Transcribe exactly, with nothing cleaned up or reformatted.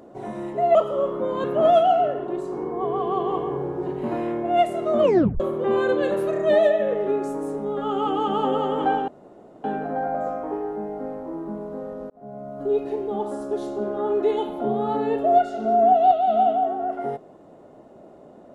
Knospe sprang der Wald